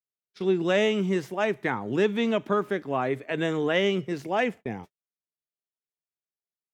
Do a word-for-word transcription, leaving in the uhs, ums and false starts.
actually laying his life down, living a perfect life, and then laying his life down.